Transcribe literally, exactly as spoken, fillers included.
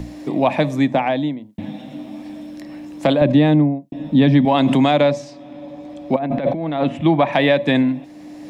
وحفظ تعاليمه. فالأديان يجب أن تمارس وأن تكون أسلوب حياة